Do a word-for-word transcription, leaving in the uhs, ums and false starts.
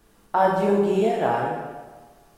adjungerar